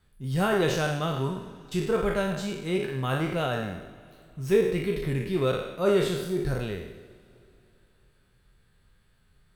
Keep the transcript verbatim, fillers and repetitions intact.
ह्या यशांमागून चित्रपटांची एक मालिका आली, जे तिकीट खिडकीवर अयशस्वी ठरले.